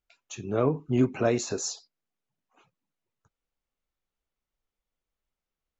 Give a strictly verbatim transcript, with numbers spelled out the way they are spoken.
to know new places.